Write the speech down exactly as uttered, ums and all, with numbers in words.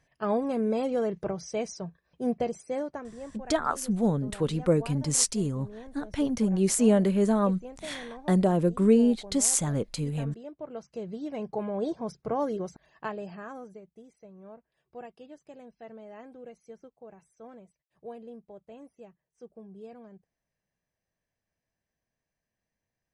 aún en medio del proceso. Das want what he broke in to steal, that painting you see under his arm, and I've agreed to sell it to him. Por aquellos que la enfermedad endureció sus corazones o en la impotencia sucumbieron ante